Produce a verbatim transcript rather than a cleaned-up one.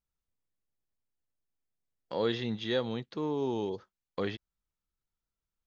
Hoje em dia é muito. Hoje